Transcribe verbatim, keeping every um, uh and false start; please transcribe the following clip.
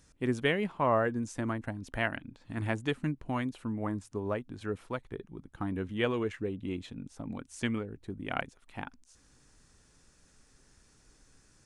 It is very hard and semi-transparent, and has different points from whence the light is reflected with a kind of yellowish radiation somewhat similar to the eyes of cats.